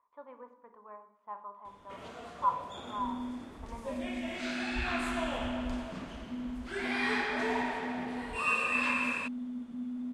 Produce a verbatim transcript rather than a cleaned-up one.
till they whispered the words several times over to the top of the car, and then they...